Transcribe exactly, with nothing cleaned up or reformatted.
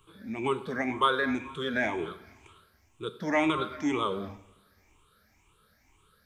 nangon turang bale nutui leo, le turang na le tui lau.